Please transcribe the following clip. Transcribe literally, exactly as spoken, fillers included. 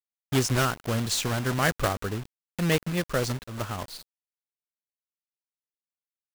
He is not going to surrender my property and make me a present of the house.